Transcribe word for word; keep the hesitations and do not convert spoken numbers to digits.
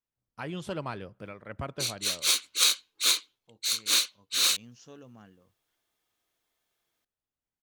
Hay un solo malo, pero el reparto es variado. Ok, ok, hay un solo malo.